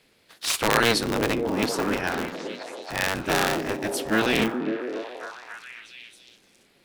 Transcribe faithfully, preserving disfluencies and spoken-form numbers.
stories and limiting beliefs that we have. And uh, it's really